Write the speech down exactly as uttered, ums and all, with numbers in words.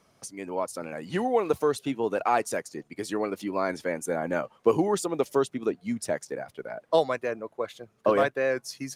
game to watch Sunday night. You were one of the first people that I texted because you're one of the few Lions fans that I know. But who were some of the first people that you texted after that? Oh, my dad, no question. Oh, yeah? My dad's he's